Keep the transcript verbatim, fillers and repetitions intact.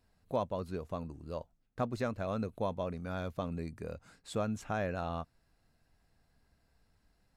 刈包只有放卤肉，它不像台湾的刈包里面还要放那个酸菜啦。